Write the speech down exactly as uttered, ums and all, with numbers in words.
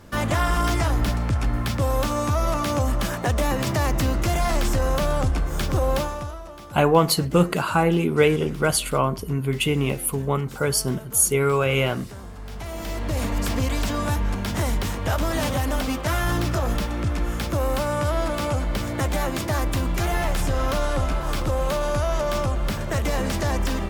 I want to book a highly rated restaurant in Virginia for one person at zero a m